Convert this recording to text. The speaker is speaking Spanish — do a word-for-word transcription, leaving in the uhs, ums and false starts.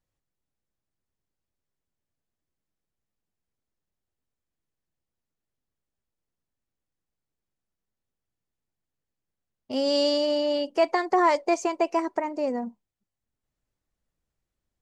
¿Y qué tanto te sientes que has aprendido?